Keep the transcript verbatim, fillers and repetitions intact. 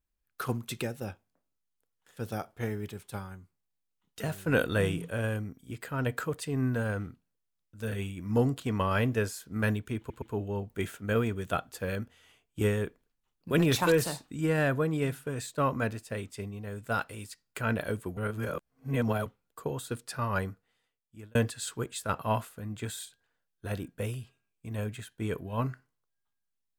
come together for that period of time. Definitely. Um, you're kind of cutting um, the monkey mind, as many people, people will be familiar with that term. You, when the you chatter. first, yeah, when you first start meditating, you know, that is kind of over, over you know, a course of time, you learn to switch that off and just let it be, you know, just be at one.